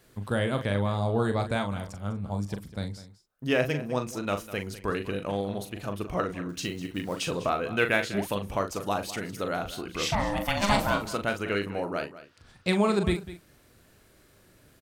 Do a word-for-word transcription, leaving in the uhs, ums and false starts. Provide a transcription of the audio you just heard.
Great. Okay. Well, I'll worry about that when I have time. All these different things. Yeah, I think once enough things break and it almost becomes a part of your routine, you can be more chill about it. And there can actually be fun parts of live streams that are absolutely broken. Sometimes they go even more right. And one of the big